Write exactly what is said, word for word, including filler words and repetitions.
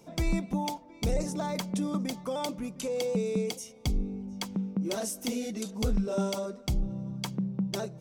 People makes life to be complicated. You are still the good Lord.